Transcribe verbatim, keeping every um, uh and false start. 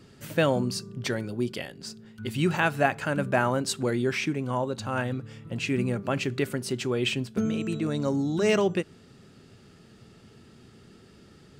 films during the weekends. If you have that kind of balance where you're shooting all the time and shooting in a bunch of different situations, but maybe doing a little bit